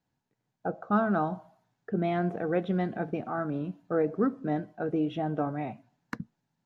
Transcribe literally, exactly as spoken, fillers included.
A colonel commands a regiment of the army or a groupement of the gendarmerie.